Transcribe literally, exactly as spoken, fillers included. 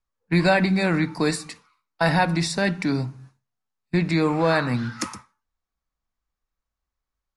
Regarding your request, I have decided to heed your warning.